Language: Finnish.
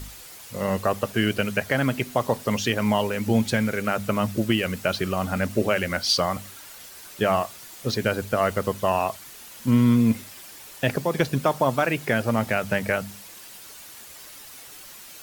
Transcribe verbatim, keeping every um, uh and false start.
kautta pyytänyt, ehkä enemmänkin pakottanut siihen malliin Boone Jennerin näyttämään kuvia, mitä sillä on hänen puhelimessaan. Ja sitä sitten aika tota, mm, ehkä podcastin tapaan värikkään sanakäänteen